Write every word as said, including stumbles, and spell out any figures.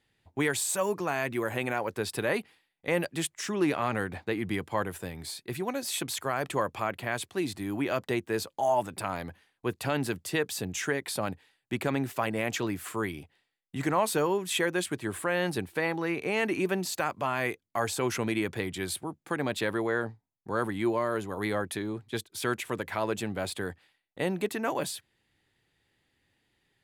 We are so glad you are hanging out with us today and just truly honored that you'd be a part of things. If you want to subscribe to our podcast, please do. We update this all the time with tons of tips and tricks on becoming financially free. You can also share this with your friends and family and even stop by our social media pages. We're pretty much everywhere. Wherever you are is where we are too. Just search for The College Investor and get to know us.